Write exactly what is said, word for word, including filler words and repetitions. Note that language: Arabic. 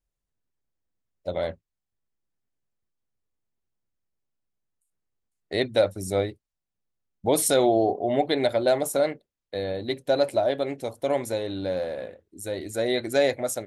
تمام. ابدأ في ازاي. بص و... وممكن نخليها مثلا، آه، ليك ثلاث لعيبه اللي انت تختارهم زي ال... زي زي زيك مثلا